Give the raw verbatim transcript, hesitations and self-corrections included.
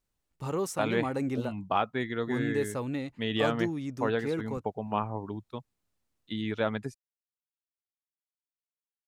ಭರೋಸಾನೇ Tal vez ಮಾಡಂಗಿಲ್ಲ. un bate creo ಒಂದೇ que ಸೌನೆ me iría ಅದು ಇದು mejor ya que soy un ಕೇಳ್ಕೋತ poco más bruto y realmente